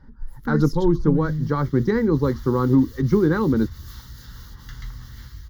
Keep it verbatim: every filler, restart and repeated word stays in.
First as opposed to what Josh McDaniels likes to run, who Julian Edelman is